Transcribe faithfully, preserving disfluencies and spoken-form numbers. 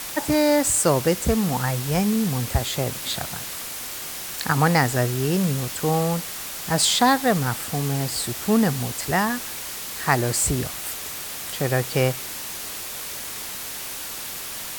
حالت ثابت معینی منتشر می شود. اما نظریه نیوتن از شر مفهوم سکون مطلق خلاصی یافت، چرا که